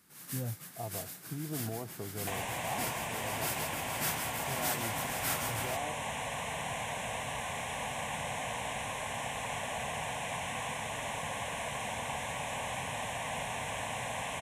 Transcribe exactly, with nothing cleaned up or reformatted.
Yeah. Of us. Even more so than us.